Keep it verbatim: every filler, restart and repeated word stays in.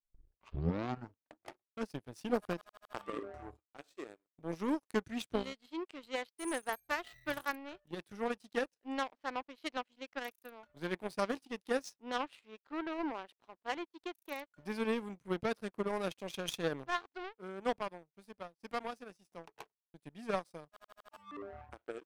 Ah, c'est facile en fait. Bonjour, que puis-je pour vous? Le jean que j'ai acheté me va pas, je peux le ramener? Il y a toujours l'étiquette? Non, ça m'empêchait de l'enfiler correctement. Vous avez conservé le ticket de caisse? Non, je suis écolo, moi, je prends pas les tickets de caisse. Désolé, vous ne pouvez pas être écolo en achetant chez H et M. Pardon? Euh, non, pardon, je sais pas, c'est pas moi, c'est l'assistant. C'était bizarre ça. Appel